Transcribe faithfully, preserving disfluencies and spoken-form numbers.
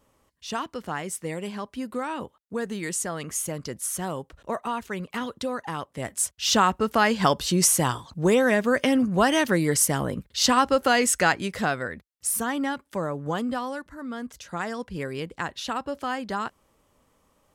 Shopify's there to help you grow. Whether you're selling scented soap or offering outdoor outfits, Shopify helps you sell. Wherever and whatever you're selling, Shopify's got you covered. Sign up for a one dollar per month trial period at Shopify dot com.